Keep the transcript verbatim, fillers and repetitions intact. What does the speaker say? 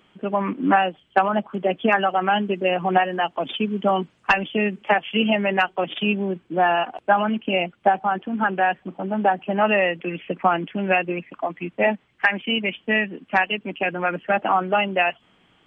از زمان کودکی علاقه‌مند به هنر نقاشی بودم. همیشه تفریحم نقاشی بود و زمانی که در پانتون هم درس می‌خوندم در کنار دروس پانتون و دروس کامپیوتر همیشه رشته تعقیب می‌کردم و به صورت آنلاین درس